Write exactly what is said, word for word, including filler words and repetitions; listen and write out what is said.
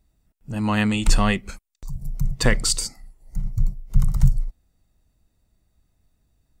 then my M E type text.